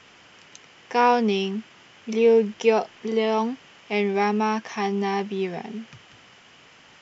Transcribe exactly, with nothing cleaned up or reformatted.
Gao Ning, Liew Geok Leong and Rama Kannabiran